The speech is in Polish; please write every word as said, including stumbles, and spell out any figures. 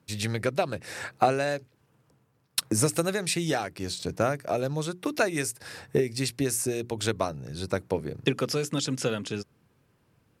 siedzimy, gadamy, ale zastanawiam się jak jeszcze, tak? Ale może tutaj jest gdzieś pies pogrzebany, że tak powiem. Tylko co jest naszym celem? Czy